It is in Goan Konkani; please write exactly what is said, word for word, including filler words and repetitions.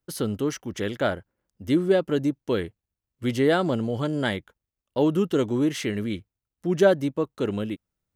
संतोश कुचेलकार, दिव्या प्रदीप पै, विजया मनमोहन नायक, अवधूत रघुवीर शेणवी, पुजा दिपक करमली.